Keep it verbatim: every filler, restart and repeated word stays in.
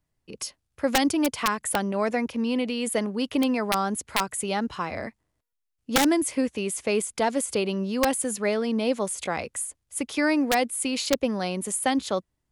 preventing attacks on northern communities and weakening Iran's proxy empire. Yemen's Houthis face devastating U S Israeli naval strikes, securing Red Sea shipping lanes essential